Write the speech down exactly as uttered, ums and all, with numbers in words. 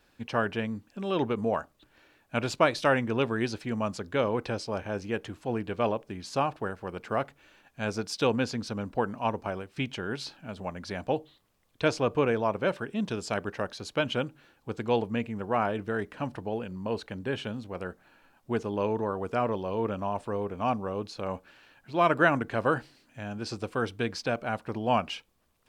charging, and a little bit more. Now, despite starting deliveries a few months ago, Tesla has yet to fully develop the software for the truck, as it's still missing some important autopilot features, as one example. Tesla put a lot of effort into the Cybertruck suspension, with the goal of making the ride very comfortable in most conditions, whether with a load or without a load, and off-road and on-road, so there's a lot of ground to cover, and this is the first big step after the launch.